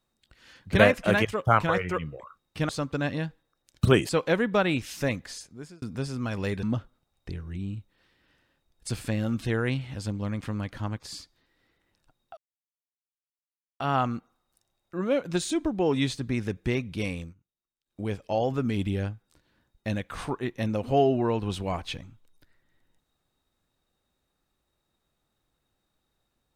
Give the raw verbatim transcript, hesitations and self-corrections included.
Can I can I throw Tom can Brady I throw anymore. Can I throw something at you? Please. So everybody thinks this is this is my latest theory. It's a fan theory, as I'm learning from my comics. Um, remember the Super Bowl used to be the big game with all the media, and a and the whole world was watching.